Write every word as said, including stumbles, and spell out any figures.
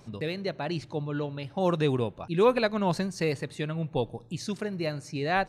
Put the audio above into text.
Se vende a París como lo mejor de Europa. Y luego que la conocen, se decepcionan un poco y sufren de ansiedad